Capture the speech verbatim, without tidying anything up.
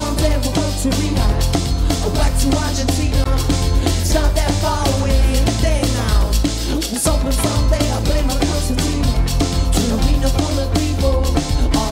Then we'll go to Rio, or back to Argentina. It's not that far away, any day now. It's open someday, I'll blame my Constantine. To the arena full of people.